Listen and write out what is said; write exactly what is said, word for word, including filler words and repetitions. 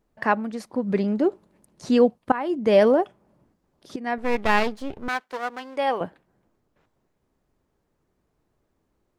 acabam descobrindo que o pai dela, que na verdade matou a mãe dela.